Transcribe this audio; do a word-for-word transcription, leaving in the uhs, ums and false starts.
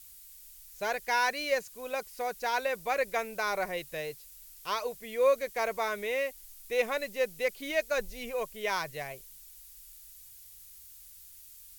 सरकारी स्कूलक शौचालय बड़ गन्दा रहैत अछि आ उपयोग करबामे तेहन जे देखिए कऽ जीह ओकिया जाय।